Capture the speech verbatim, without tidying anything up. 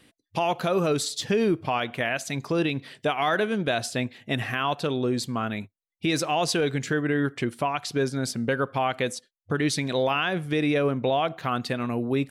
Paul co-hosts two podcasts, including The Art of Investing and How to Lose Money. He is also a contributor to Fox Business and Bigger Pockets, producing live video and blog content on a weekly